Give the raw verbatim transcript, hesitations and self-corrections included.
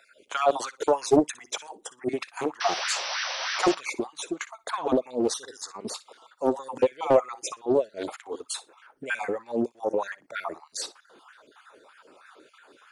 Giles and Buzz ought to be taught to read outright. Accomplishments which were common among the citizens, although they were not to learn afterwards, rare among the warlike barons.